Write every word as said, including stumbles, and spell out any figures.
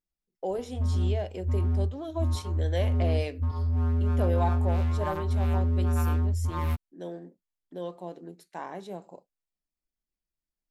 Hoje em dia eu tenho toda uma rotina, né? É, então eu acordo, geralmente eu acordo bem cedo, assim, não, não acordo muito tarde, eu acordo.